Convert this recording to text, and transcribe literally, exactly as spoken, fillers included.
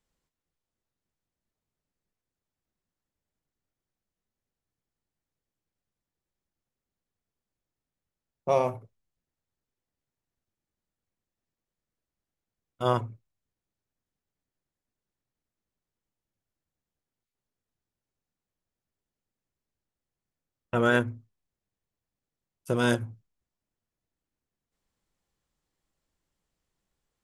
اه. اه. تمام. تمام.